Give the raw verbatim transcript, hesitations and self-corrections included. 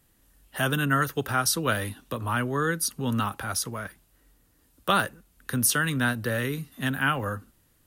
Heaven and earth will pass away, but my words will not pass away. But concerning that day and hour,